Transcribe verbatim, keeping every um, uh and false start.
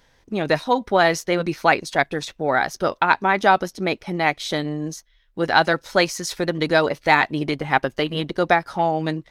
you know, the hope was they would be flight instructors for us. But I, my job was to make connections with other places for them to go if that needed to happen. If they needed to go back home and